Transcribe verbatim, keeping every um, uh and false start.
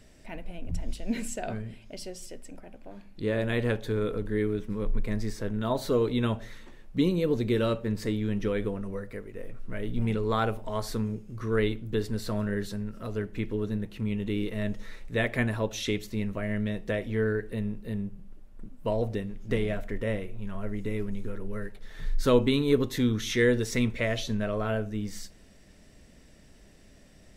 kind of paying attention. So right. it's just, it's incredible. Yeah, and I'd have to agree with what Mackenzie said. And also, you know, being able to get up and say you enjoy going to work every day, right? You meet a lot of awesome, great business owners and other people within the community, and that kind of helps shapes the environment that you're in, in involved in day after day, you know, every day when you go to work. So being able to share the same passion that a lot of these